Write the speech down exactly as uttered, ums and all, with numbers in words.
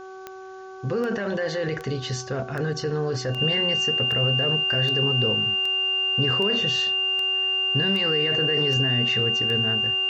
Было там даже электричество, оно тянулось от мельницы по проводам к каждому дому. Не хочешь? Ну, милый, я тогда не знаю, чего тебе надо.